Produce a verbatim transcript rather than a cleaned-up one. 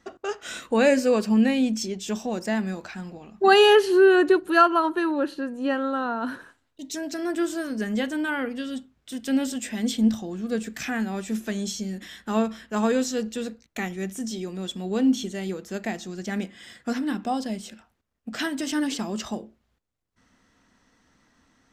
我也是，我从那一集之后，我再也没有看过了。我也是，就不要浪费我时间了。就真真的就是人家在那儿，就是就真的是全情投入的去看，然后去分析，然后然后又是就是感觉自己有没有什么问题在，有则改之，无则加勉。然后他们俩抱在一起了，我看着就像那小丑。